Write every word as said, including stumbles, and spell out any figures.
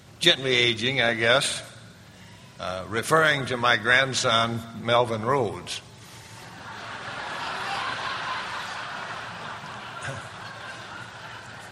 gently aging, I guess, uh, referring to my grandson, Melvin Rhodes.